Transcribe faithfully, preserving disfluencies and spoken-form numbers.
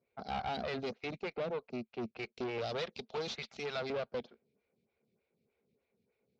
A a el decir que, claro, que que que que, a ver, que puede existir en la vida per